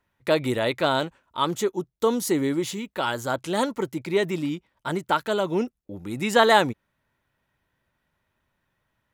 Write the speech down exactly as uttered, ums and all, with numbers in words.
एका गिरायकान आमचे उत्तम सेवेविशीं काळजांतल्यान प्रतिक्रिया दिली आनी ताका लागून उमेदी जाले आमी.